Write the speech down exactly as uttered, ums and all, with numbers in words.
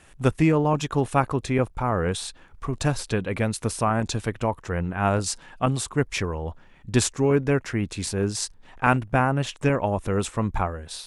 The theological faculty of Paris protested against the scientific doctrine as unscriptural, destroyed their treatises, and banished their authors from Paris.